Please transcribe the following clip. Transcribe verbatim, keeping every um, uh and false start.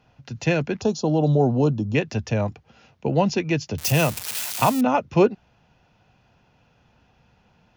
to temp. It takes a little more wood to get to temp, but once it gets to temp, I'm not putting